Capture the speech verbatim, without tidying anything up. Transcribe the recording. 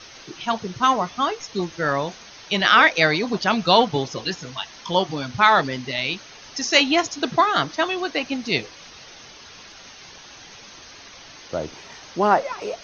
help empower high school girls in our area, which I'm global, so this is like Global Empowerment Day, to say yes to the prom. Tell me what they can do. Right. Well, I,